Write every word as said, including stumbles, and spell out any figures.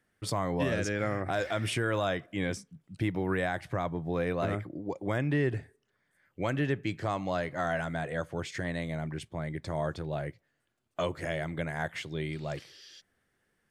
song was. Yeah, dude, I don't know. I, I'm sure, like, you know, people react probably like, uh-huh. w- when did, when did it become like, all right, I'm at Air Force training and I'm just playing guitar to like, okay, I'm gonna actually like